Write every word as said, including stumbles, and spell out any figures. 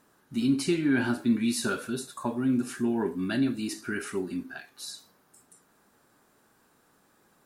The interior has been resurfaced, covering the floor of many of these peripheral impacts.